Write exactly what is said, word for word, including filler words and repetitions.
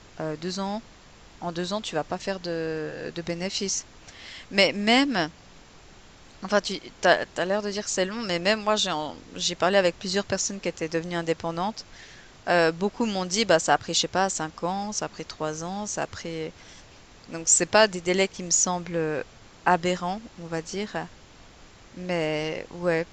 euh, deux ans, en deux ans, tu vas pas faire de, de bénéfices. Mais même, enfin, tu as, t'as l'air de dire que c'est long, mais même moi, j'ai en- j'ai parlé avec plusieurs personnes qui étaient devenues indépendantes. Euh, beaucoup m'ont dit, bah, ça a pris, je sais pas, cinq ans, ça a pris trois ans, ça a pris... Donc, c'est pas des délais qui me semblent aberrants, on va dire. Mais, ouais.